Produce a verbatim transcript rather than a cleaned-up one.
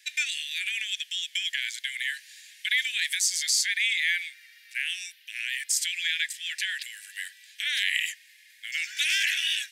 Bill, I don't know what the Bullet Bill guys are doing here, but either way, this is a city, and now uh, it's totally unexplored territory from here. Hey! No, no, no, no!